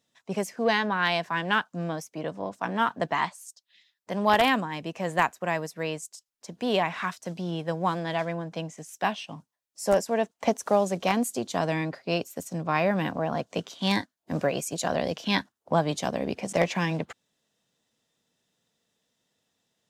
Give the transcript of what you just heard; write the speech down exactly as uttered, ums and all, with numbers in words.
Because who am I if I'm not the most beautiful, if I'm not the best? Then what am I? Because that's what I was raised to be. I have to be the one that everyone thinks is special. So it sort of pits girls against each other and creates this environment where like they can't embrace each other. They can't love each other because they're trying to